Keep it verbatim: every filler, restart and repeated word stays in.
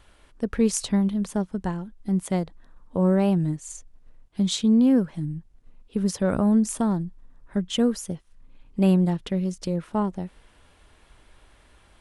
The priest turned himself about and said, Oremus. And she knew him. He was her own son, her Joseph, named after his dear father.